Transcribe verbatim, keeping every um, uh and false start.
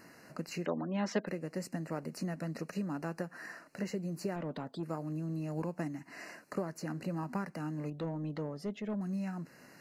cât și România se pregătesc pentru a deține pentru prima dată președinția rotativă a Uniunii Europene. Croația în prima parte a anului două mii douăzeci, România